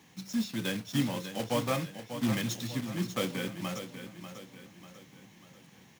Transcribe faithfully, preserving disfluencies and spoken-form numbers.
sich wird ein Team aus Robotern die menschliche Fußball-Weltmeisterschaft.